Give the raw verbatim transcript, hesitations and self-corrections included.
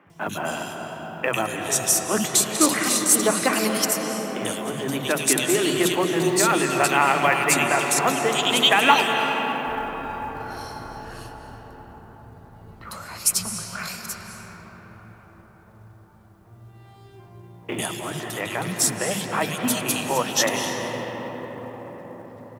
Aber er war wieder zurück. So hast sie doch gar nicht. Er wollte nicht das gefährliche Potenzial in seiner Arbeit sehen. Das konnte ich nicht erlauben. Du hast ihn umgebracht. Er wollte der ganzen Welt bei ihm vorstellen.